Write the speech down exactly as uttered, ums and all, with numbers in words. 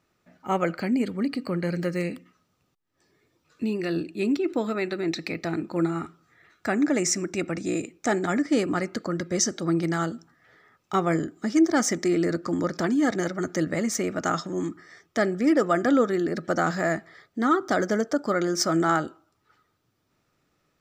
அவள் கண்ணீர் ஒழுக்கிக் கொண்டிருந்தது. நீங்கள் எங்கே போக வேண்டும் என்று கேட்டான் குணா. கண்களை சிமிட்டியபடியே தன் அழுகையை மறைத்து கொண்டு பேச துவங்கினாள். அவள் மஹிந்திரா சிட்டியில் இருக்கும் ஒரு தனியார் நிறுவனத்தில் வேலை செய்வதாகவும் தன் வீடு வண்டலூரில் இருப்பதாக நான் தழுதழுத்த குரலில் சொன்னாள்.